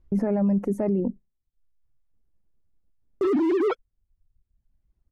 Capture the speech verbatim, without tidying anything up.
y solamente salí.